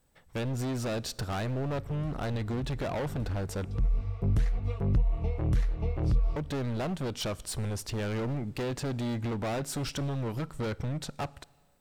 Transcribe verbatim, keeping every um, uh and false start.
Wenn Sie seit drei Monaten eine gültige Aufenthaltszeit laut dem Landwirtschaftsministerium gelte die Globalzustimmung rückwirkend ab